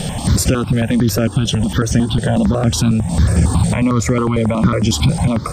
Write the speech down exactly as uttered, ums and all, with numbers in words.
stood out to me. I think B-side pitcher, the first thing I took out of the box, and I noticed right away about how I just kind of